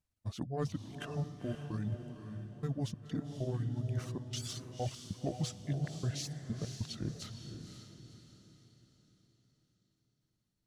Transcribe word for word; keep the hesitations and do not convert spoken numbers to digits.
I said, why did it become boring? Why wasn't it boring when you first started? What was interesting about it?